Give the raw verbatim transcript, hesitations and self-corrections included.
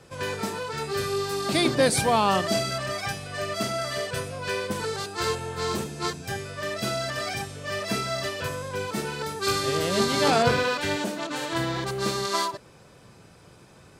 Keep this one. In you go.